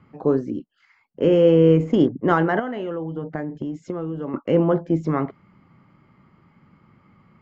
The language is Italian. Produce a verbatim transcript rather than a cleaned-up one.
così. E sì, no, il marrone io lo uso tantissimo, lo uso e moltissimo anche